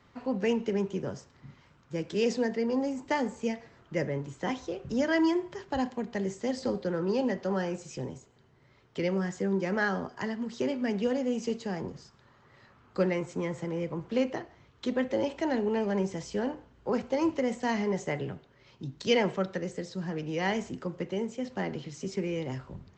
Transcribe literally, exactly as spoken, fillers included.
veinte veintidós, ya que es una tremenda instancia de aprendizaje y herramientas para fortalecer su autonomía en la toma de decisiones. Queremos hacer un llamado a las mujeres mayores de dieciocho años, con la enseñanza media completa, que pertenezcan a alguna organización o estén interesadas en hacerlo y quieran fortalecer sus habilidades y competencias para el ejercicio de liderazgo.